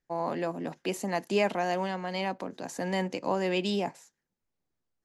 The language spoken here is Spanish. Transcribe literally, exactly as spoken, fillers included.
los, los pies en la tierra de alguna manera por tu ascendente, o deberías.